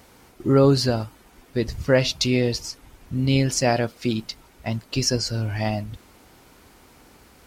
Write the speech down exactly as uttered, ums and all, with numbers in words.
Rosa, with fresh tears, kneels at her feet and kisses her hand.